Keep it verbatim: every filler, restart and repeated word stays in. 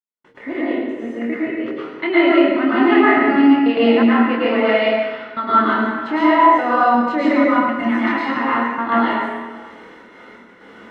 Crazy. This is crazy. Anyways, on Monday, I'm doing a not giveaway um, on Snapchat. So, Teresa Hawkins and Snapchat has L S